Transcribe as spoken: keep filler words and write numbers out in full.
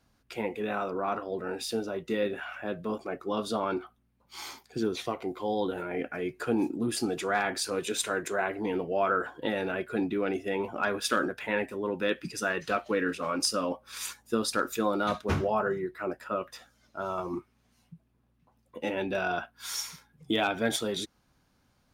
can't get out of the rod holder. And as soon as I did, I had both my gloves on because it was fucking cold, and I, I couldn't loosen the drag, so it just started dragging me in the water, and I couldn't do anything. I was starting to panic a little bit because I had duck waders on, so if those start filling up with water, you're kind of cooked. Um, and uh, yeah, eventually I just